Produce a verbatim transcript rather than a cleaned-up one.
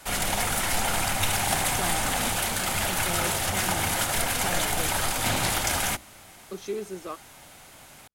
Oh, she was a zombie.